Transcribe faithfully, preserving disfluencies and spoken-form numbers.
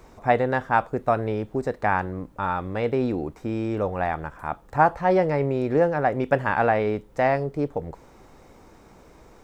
อภัยด้วยนะครับคือตอนนี้ผู้จัดการอ่าไม่ได้อยู่ที่โรงแรมนะครับถ้าถ้ายังไงมีเรื่องอะไรมีปัญหาอะไรแจ้งที่ผม